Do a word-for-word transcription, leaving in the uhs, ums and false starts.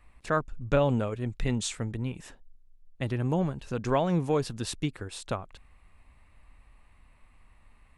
sharp bell note impinged from beneath, and in a moment the drawling voice of the speaker stopped.